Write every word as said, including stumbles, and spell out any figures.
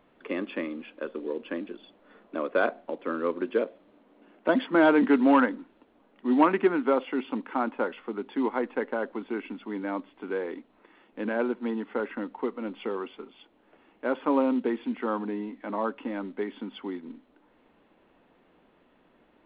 can change as the world changes. Now with that, I'll turn it over to Jeff. Thanks, Matt, and good morning. We wanted to give investors some context for the two high-tech acquisitions we announced today in additive manufacturing equipment and services, S L M based in Germany and Arcam based in Sweden.